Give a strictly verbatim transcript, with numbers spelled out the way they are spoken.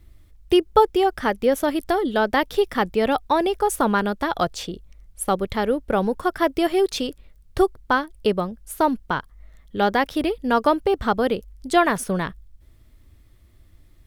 ତିବ୍ବତୀୟ ଖାଦ୍ୟ ସହିତ ଲଦାଖୀ ଖାଦ୍ୟର ଅନେକ ସମାନତା ଅଛି, ସବୁଠାରୁ ପ୍ରମୁଖ ଖାଦ୍ୟ ହେଉଛି ଥୁକ୍‌ପା ଏବଂ ସମ୍ପା, ଲଦାଖୀରେ ନଗମ୍ପେ ଭାବରେ ଜଣାଶୁଣା ।